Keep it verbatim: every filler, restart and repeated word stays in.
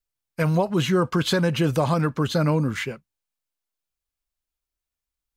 And what was your percentage of the one hundred percent ownership?